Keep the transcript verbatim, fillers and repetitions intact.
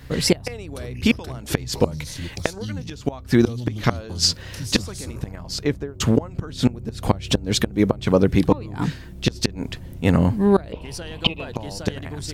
Yes. Anyway, people on Facebook, and we're going to just walk through those because, just like anything else, if there's one person with this question, there's going to be a bunch of other people oh, yeah. who just didn't, you know, right. get involved and ask.